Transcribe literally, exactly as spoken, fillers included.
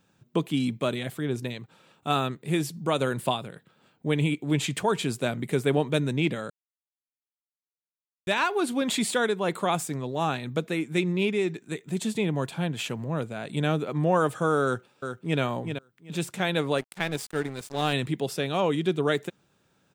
bookie buddy, I forget his name, um, his brother and father, when he when she torches them because they won't bend the knee to her. That was when she started like crossing the line, but they they needed they, they just needed more time to show more of that, you know, more of her, her you know, you know, just kind of like kind of skirting this line and people saying, "Oh, you did the right thing."